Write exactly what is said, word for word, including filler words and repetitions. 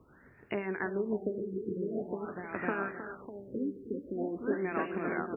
And our main thing is about her whole that all comes out.